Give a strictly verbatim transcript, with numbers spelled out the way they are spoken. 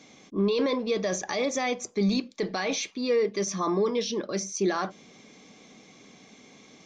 Nehmen wir das allseits beliebte Beispiel des harmonischen Oszillators.